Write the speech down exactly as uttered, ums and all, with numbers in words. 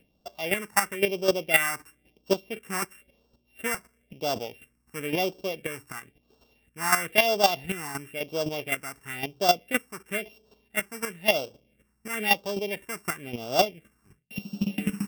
I want to talk a little bit about just to touch short doubles for the low split bass line. Now, it's all about hands at drummers at that time, but just for kicks, I figured, hey, why not put a little switch button in there, right?